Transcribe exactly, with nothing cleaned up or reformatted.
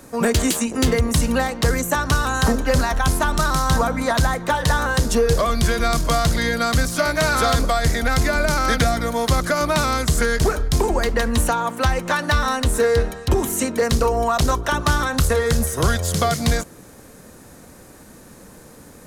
Make you sit and them sing like there is a man. Cook them like a salmon, warrior like a laundry. Hundred and park lane and me stronger. Shine by in a gallon. The dog them overcome and sick. Boy them soft like a Nancy. Pussy them don't have no common sense. Rich badness.